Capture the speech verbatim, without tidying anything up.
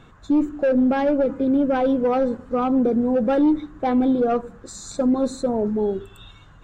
Chief Kombai Vettiniwai was from the noble family of Somosomo.